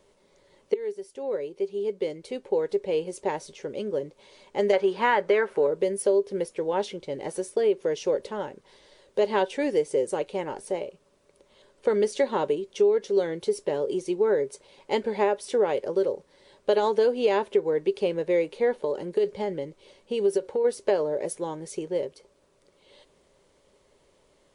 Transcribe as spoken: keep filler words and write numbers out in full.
There is a story that he had been too poor to pay his passage from England, and that he had, therefore, been sold to Mister Washington as a slave for a short time, but how true this is I cannot say. From Mister Hobby George learned to spell easy words, and perhaps to write a little, but although he afterward became a very careful and good penman, he was a poor speller as long as he lived.